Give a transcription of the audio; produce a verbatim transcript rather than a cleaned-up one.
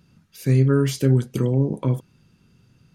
Favours the withdrawal of